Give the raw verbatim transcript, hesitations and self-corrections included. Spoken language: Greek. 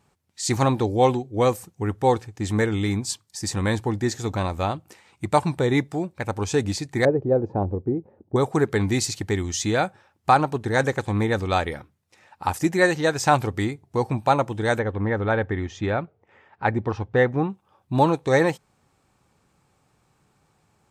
Σύμφωνα με το World Wealth Report της Merrill Lynch στις ΗΠΑ και στον Καναδά, υπάρχουν περίπου κατά προσέγγιση τριάντα χιλιάδες άνθρωποι που έχουν επενδύσεις και περιουσία πάνω από τριάντα εκατομμύρια δολάρια. Αυτοί οι τριάντα χιλιάδες άνθρωποι που έχουν πάνω από τριάντα εκατομμύρια δολάρια περιουσία αντιπροσωπεύουν μόνο το ένα